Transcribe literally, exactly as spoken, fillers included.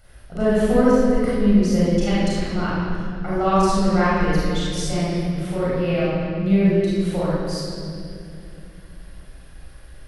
About a fourth of the canoes that attempt to come up are lost in the rapids which descend from Fort Yale nearly to the forks.